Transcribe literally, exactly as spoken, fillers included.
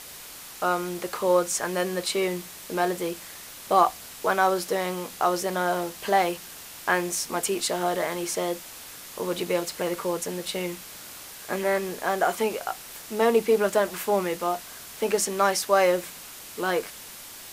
um, the chords and then the tune, the melody. But when I was doing, I was in a play, and my teacher heard it and he said, "Oh, would you be able to play the chords and the tune?" And then, and I think many people have done it before me, but I think it's a nice way of like